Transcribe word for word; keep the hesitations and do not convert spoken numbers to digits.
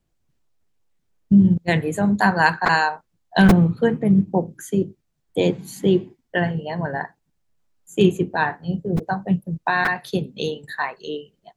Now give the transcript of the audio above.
อืมเดี๋ยวนี้ส้มตำราคาเออขึ้นเป็นหกสิบเจ็ดสิบอะไรอย่างเงี้ยหมดละสี่สิบบาทนี่คือต้องเป็นคุณป้าเข็นเองขายเองเนี่ย